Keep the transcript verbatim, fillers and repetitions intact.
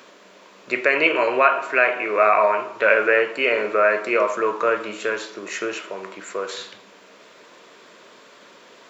Depending on what flight you are on, the availability and variety of local dishes to choose from differs.